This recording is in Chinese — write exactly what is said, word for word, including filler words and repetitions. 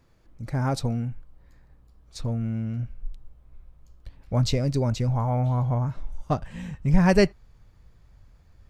你看它从从往前一直往前滑滑滑滑滑，你看它在